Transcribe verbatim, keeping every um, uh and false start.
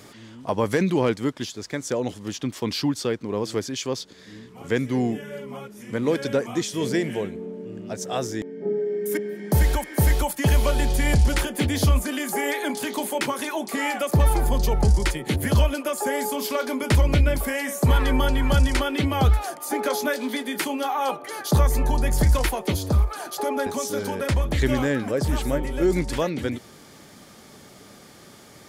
Mhm. Aber wenn du halt wirklich, das kennst du ja auch noch bestimmt von Schulzeiten oder was weiß ich was, wenn du, wenn Leute da, dich so sehen wollen, als Asi. Fick auf, fick auf die Rivalität, betrete die Champs-Élysées im Trikot von Paris, okay, das Parfum von Job und Gautier. Wir rollen das Face und schlagen Beton in dein Face. Money, money, money, money, Mark. Zinker schneiden wir die Zunge ab. Straßenkodex, fick auf Vaterstab. Stimm dein Konzert und dein Body. Kriminellen, weißt du, wie ich meine? Irgendwann, wenn